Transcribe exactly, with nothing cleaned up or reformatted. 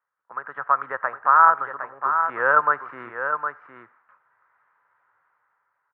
Momento onde a família está em paz, onde todo mundo se ama e se ama e se